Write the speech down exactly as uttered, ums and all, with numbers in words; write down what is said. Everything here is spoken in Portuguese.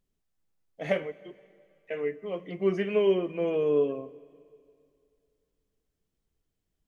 É muito, é muito louco. Inclusive no, no,